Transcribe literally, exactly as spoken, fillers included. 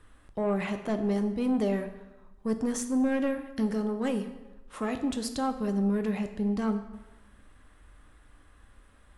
Or had that man been there, witnessed the murder and gone away, frightened to stop where the murder had been done?